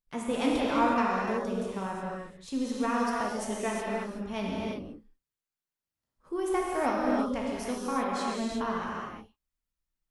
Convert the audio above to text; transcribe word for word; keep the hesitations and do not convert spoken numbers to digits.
As they entered Argyle Buildings, however, she was roused by this address from her companion. "Who is that girl who looked at you so hard as she went by?"